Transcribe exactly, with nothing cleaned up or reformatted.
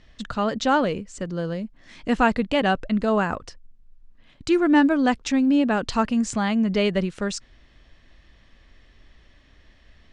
"You'd call it jolly," said Lily, "if I could get up and go out. Do you remember lecturing me about talking slang the day that he first